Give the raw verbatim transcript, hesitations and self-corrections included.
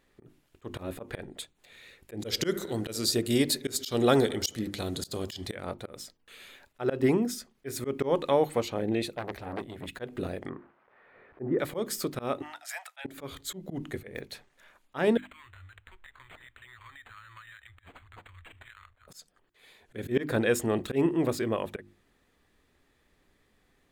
total verpennt. Denn das Stück, um das es hier geht, ist schon lange im Spielplan des Deutschen Theaters. Allerdings, es wird dort auch wahrscheinlich eine kleine Ewigkeit bleiben. Denn die Erfolgszutaten sind einfach zu gut gewählt. Eine mit Publikumsliebling Ronny Thalmeier im Institut des Deutschen Theaters. Wer will, kann essen und trinken, was immer auf der